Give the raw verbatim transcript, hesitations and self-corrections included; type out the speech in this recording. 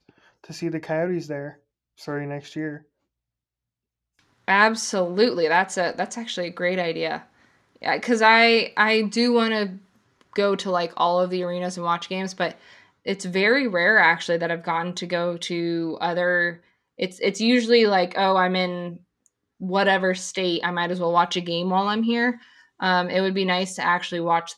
to see the Coyotes there starting next year. Absolutely. That's a that's actually a great idea. Yeah, because I, I do want to go to like all of the arenas and watch games, but it's very rare actually that I've gotten to go to other, it's it's usually like, oh, I'm in whatever state, I might as well watch a game while I'm here. Um, it would be nice to actually watch